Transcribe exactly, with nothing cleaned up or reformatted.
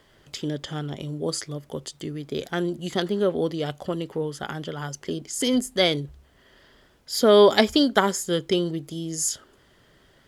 Tina Turner in What's Love Got to Do With It? And you can think of all the iconic roles that Angela has played since then. So I think that's the thing with these